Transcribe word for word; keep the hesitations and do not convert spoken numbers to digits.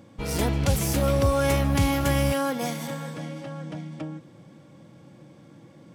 За поцелуями в июле